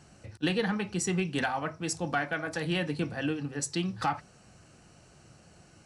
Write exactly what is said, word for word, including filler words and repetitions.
लेकिन हमें किसी भी गिरावट पे इसको बाय करना चाहिए। देखिए वैल्यू इन्वेस्टिंग काफी